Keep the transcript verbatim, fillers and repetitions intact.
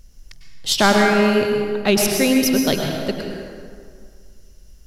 strawberry ice creams with like the